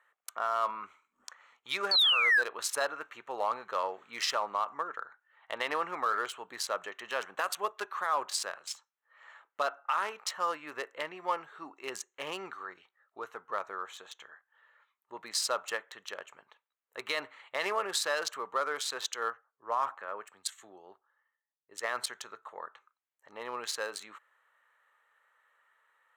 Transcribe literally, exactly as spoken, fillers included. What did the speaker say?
Um, you have heard that it was said of the people long ago, you shall not murder, and anyone who murders will be subject to judgment. That's what the crowd says. But I tell you that anyone who is angry with a brother or sister will be subject to judgment. Again, anyone who says to a brother or sister, Raka, which means fool, is answered to the court. And anyone who says, you